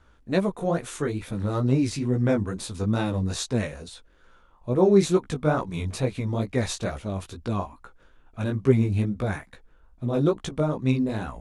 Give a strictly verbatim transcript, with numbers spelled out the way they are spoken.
Never quite free from an uneasy remembrance of the man on the stairs, I'd always looked about me in taking my guest out after dark, and then bringing him back, and I looked about me now,